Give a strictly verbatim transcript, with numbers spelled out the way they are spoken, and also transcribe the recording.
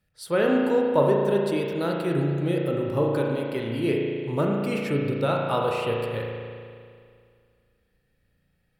स्वयं को पवित्र चेतना के रूप में अनुभव करने के लिए मन की शुद्धता आवश्यक है।